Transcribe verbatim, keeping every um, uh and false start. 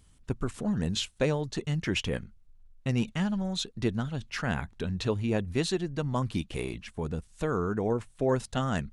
The performance failed to interest him, and the animals did not attract until he had visited the monkey cage for the third or fourth time.